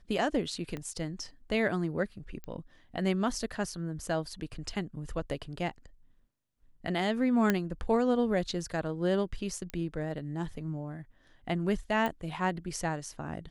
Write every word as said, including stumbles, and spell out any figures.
The others you can stint, they are only working people, and they must accustom themselves to be content with what they can get. And every morning the poor little wretches got a little piece of bee bread and nothing more, and with that they had to be satisfied.